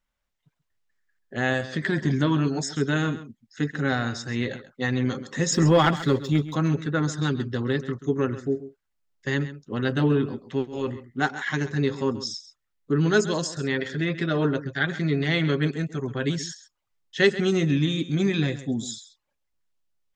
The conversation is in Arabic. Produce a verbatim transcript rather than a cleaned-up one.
آه، فكرة الدوري المصري ده فكرة سيئة، يعني ما- بتحس اللي هو عارف لو تيجي تقارنه كده مثلا بالدوريات الكبرى اللي فوق، فاهم؟ ولا دوري الأبطال، لا حاجة تانية خالص. بالمناسبة أصلا يعني خليني كده أقول لك، أنت عارف إن النهائي ما بين إنتر وباريس؟ شايف مين اللي مين اللي هيفوز؟